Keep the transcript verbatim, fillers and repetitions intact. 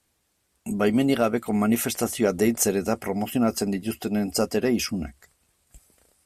Baimenik gabeko manifestazioak deitzen eta promozionatzen dituztenentzat ere isunak.